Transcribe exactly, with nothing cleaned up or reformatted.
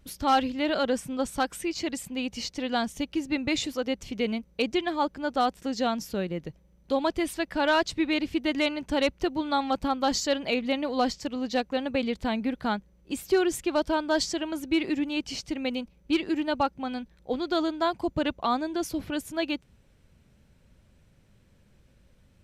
tarihleri arasında saksı içerisinde yetiştirilen sekiz bin beş yüz adet fidenin Edirne halkına dağıtılacağını söyledi. Domates ve karaağaç biberi fidelerinin talepte bulunan vatandaşların evlerine ulaştırılacaklarını belirten Gürkan, "İstiyoruz ki vatandaşlarımız bir ürünü yetiştirmenin, bir ürüne bakmanın, onu dalından koparıp anında sofrasına getirmenin